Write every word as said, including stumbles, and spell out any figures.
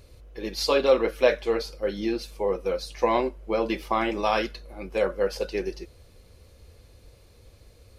Ellipsoidal reflectors are used for their strong, well-defined light and their versatility.